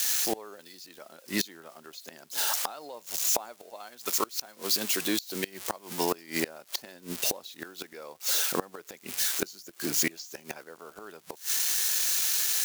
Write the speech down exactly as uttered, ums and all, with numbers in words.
fuller and easy to, easier to understand. I love Five Whys. The first time it was introduced to me, probably uh, ten plus years ago, I remember thinking, this is the goofiest thing I've ever heard of before.